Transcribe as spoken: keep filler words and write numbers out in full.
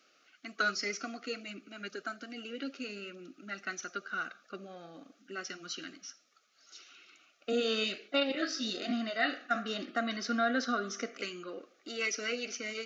Entonces como que me, me meto tanto en el libro que me alcanza a tocar como las emociones. Eh, pero sí, en general también, también es uno de los hobbies que tengo, y eso de irse